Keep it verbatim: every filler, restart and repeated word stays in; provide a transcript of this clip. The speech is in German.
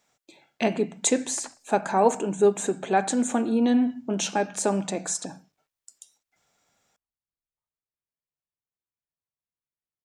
Er gibt Tipps, verkauft und wirbt für Platten von ihnen und schreibt Songtexte.